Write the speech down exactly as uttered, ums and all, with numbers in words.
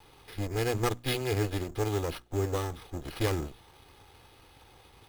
Jiménez Martín es el director de la Escuela Judicial.